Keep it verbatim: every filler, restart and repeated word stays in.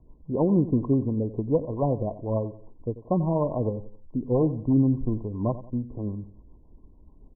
The only conclusion they could yet arrive at was that somehow or other the old demon painter must be tamed.